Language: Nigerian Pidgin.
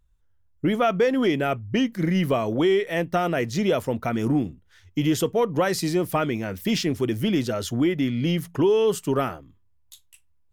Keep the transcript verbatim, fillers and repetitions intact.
River Benue na big river wey enter Nigeria from Cameroon. E dey support dry season farming and fishing for the villagers wey dey live close to am.